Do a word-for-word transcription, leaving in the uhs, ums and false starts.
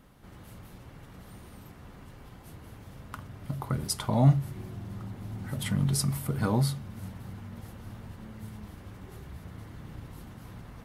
Not quite as tall. Perhaps turn into some foothills.